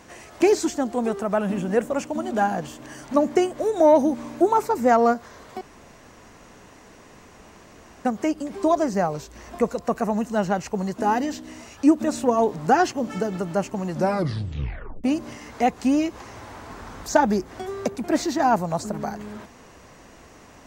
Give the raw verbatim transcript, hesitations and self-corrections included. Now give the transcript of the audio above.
Quem sustentou meu trabalho no Rio de Janeiro foram as comunidades. Não tem um morro, uma favela. Cantei em todas elas, porque eu tocava muito nas rádios comunitárias e o pessoal das, das comunidades é que, sabe, é que prestigiava o nosso trabalho.